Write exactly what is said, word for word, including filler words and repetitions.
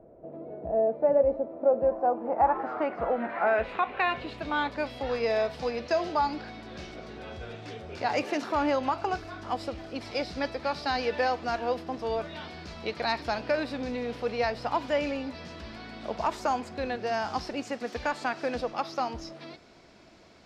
Uh, verder is het product ook erg geschikt om uh, schapkaartjes te maken voor je, voor je toonbank. Ja, ik vind het gewoon heel makkelijk. Als er iets is met de kassa, je belt naar het hoofdkantoor. Je krijgt daar een keuzemenu voor de juiste afdeling. Op afstand kunnen de, als er iets zit met de kassa, kunnen ze op afstand